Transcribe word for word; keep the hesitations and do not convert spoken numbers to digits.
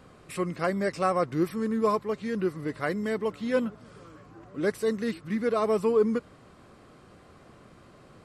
schon kein mehr klar war, dürfen wir ihn überhaupt blockieren, dürfen wir keinen mehr blockieren. Letztendlich blieb es aber so im